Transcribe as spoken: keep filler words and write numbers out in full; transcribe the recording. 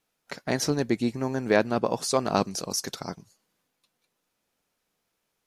Einzelne Begegnungen werden aber auch sonnabends ausgetragen.